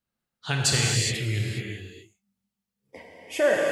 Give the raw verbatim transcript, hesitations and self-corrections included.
Hunting community. Sure.